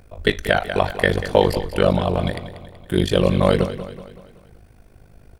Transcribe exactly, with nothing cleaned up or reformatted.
pitkälahkeiset housut työmaalla, niin kyllä siellä on noidut